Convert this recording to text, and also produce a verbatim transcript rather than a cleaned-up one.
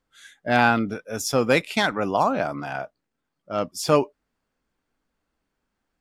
And so they can't rely on that. Uh, so